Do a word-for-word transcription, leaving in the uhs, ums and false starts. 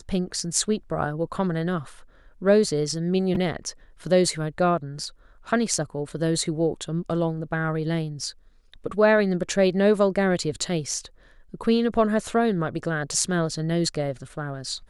pinks and sweetbriar were common enough, roses and mignonette for those who had gardens, honeysuckle for those who walked along the bowery lanes. But wearing them betrayed no vulgarity of taste. The queen upon her throne might be glad to smell at a nosegay of the flowers.